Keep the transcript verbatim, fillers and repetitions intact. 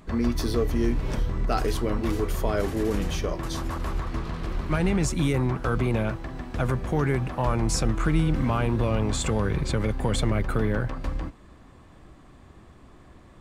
meters of you, that is when we would fire warning shots. My name is Ian Urbina. I've reported on some pretty mind-blowing stories over the course of my career.